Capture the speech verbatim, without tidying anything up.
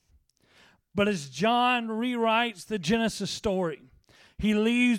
But as John rewrites the Genesis story, he leaves